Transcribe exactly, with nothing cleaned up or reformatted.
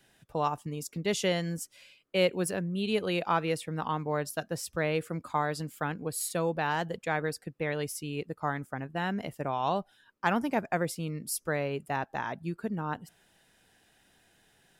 pull off in these conditions. It was immediately obvious from the onboards that the spray from cars in front was so bad that drivers could barely see the car in front of them, if at all. I don't think I've ever seen spray that bad. You could not.